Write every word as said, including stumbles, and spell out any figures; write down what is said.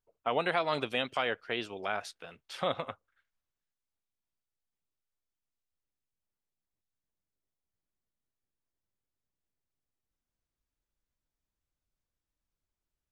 I wonder how long the vampire craze will last then.